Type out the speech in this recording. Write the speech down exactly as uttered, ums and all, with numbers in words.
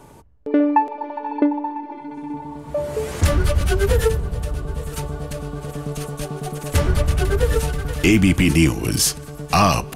ABP news आप